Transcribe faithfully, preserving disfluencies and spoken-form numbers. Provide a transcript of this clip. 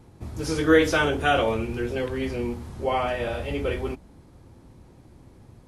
This is a great sounding pedal, and there's no reason why uh, anybody wouldn't